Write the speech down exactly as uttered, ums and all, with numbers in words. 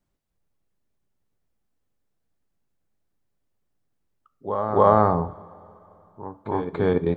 Wow, ok. Ok.